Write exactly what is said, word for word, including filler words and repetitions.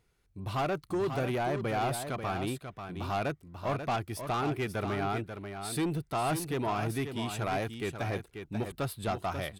بھارت کو دریائے بیاس کا پانی بھارت اور پاکستان کے درمیان سندھ طاس کے معاہدے کی شرائط کے تحت مختص جاتا ہے۔